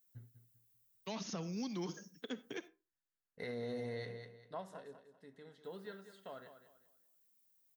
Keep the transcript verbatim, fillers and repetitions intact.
Nossa, Uno? É... Nossa, eu, eu tenho uns doze anos de história.